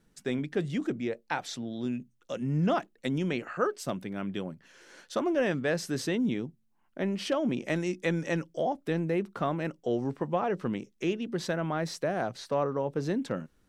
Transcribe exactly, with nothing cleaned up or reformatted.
thing because you could be an absolute a nut and you may hurt something I'm doing. So I'm going to invest this in you and show me. And, and, and often they've come and over-provided for me. eighty percent of my staff started off as interns.